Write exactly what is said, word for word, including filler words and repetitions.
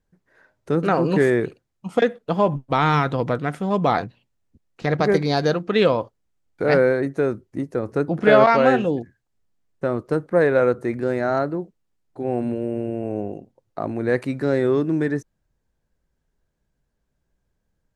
Tanto Não, não, f- porque. não foi roubado, roubado, mas foi roubado. Quem era pra ter porque ganhado era o Prior, né? é, então, então, tanto O pra, Prior era a pra ele. Manu. Então, tanto pra ele era ter ganhado, como a mulher que ganhou não merecia.